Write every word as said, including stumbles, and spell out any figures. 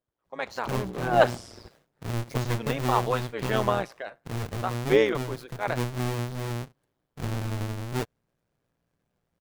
Como é que tá? Yes! Não consigo nem pra arroz e feijão mais, cara. Tá feio a coisa, cara.